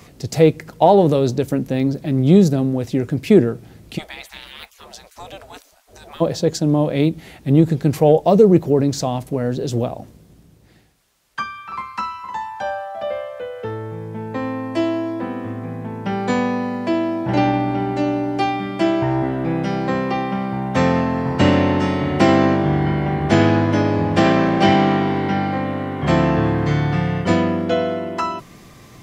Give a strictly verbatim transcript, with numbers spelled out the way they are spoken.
to take all of those different things and use them with your computer. Cubase comes included with the M O six and M O eight, and you can control other recording softwares as well.